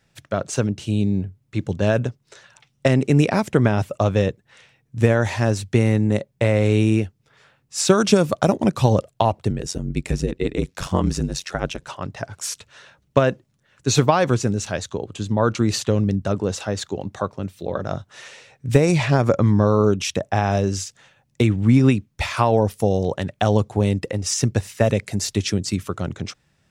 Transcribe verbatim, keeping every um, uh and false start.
about seventeen people dead. And in the aftermath of it, there has been a surge of, I don't want to call it optimism because it, it, it comes in this tragic context, but the survivors in this high school, which is Marjory Stoneman Douglas High School in Parkland, Florida, they have emerged as a really powerful and eloquent and sympathetic constituency for gun control.